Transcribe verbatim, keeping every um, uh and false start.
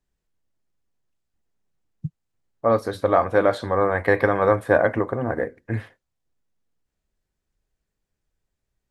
خلاص قشطة، لا ما تقلقش المرة دي، أنا كده كده ما دام فيها أكل وكده أنا جاي.